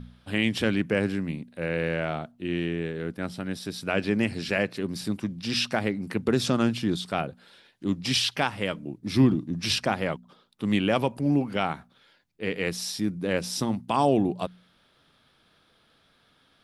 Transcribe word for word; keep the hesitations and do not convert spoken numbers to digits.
corrente ali perto de mim. É, e eu tenho essa necessidade energética, eu me sinto descarregado. Impressionante isso, cara. Eu descarrego, juro, eu descarrego. Tu me leva para um lugar, é, é, se, é São Paulo, a